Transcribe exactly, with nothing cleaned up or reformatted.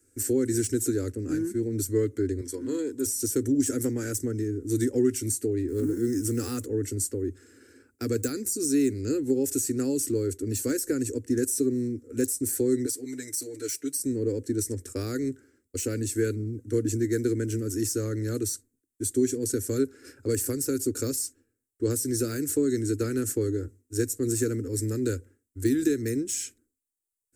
vorher diese Schnitzeljagd und Einführung mhm. des Worldbuilding und so, ne? Das, das verbuche ich einfach mal erstmal in die, so die Origin-Story, mhm. oder so eine Art Origin-Story. Aber dann zu sehen, ne, worauf das hinausläuft, und ich weiß gar nicht, ob die letzteren, letzten Folgen das unbedingt so unterstützen oder ob die das noch tragen. Wahrscheinlich werden deutlich intelligentere Menschen als ich sagen, ja, das ist durchaus der Fall. Aber ich fand es halt so krass, du hast in dieser einen Folge, in dieser Diner-Folge, setzt man sich ja damit auseinander, will der Mensch